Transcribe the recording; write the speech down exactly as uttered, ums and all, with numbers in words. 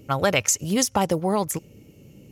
analytics used by the world's